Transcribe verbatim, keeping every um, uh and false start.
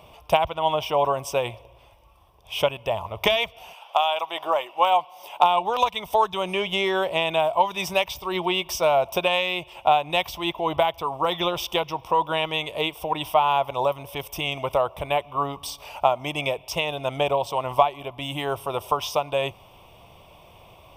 tapping them on the shoulder and say, shut it down, okay? Uh, it'll be great. Well, uh, we're looking forward to a new year, and uh, over these next three weeks, uh, today, uh, next week, we'll be back to regular scheduled programming, eight forty-five and eleven fifteen with our Connect groups, uh, meeting at ten in the middle, so I want to invite you to be here for the first Sunday.